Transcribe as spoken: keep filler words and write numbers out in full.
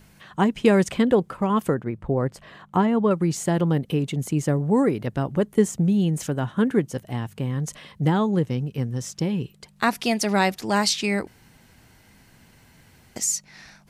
I P R's Kendall Crawford reports Iowa resettlement agencies are worried about what this means for the hundreds of Afghans now living in the state. Afghans arrived last year.